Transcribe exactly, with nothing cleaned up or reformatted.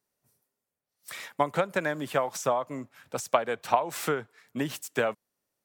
Man könnte nämlich auch sagen, dass bei der Taufe nicht der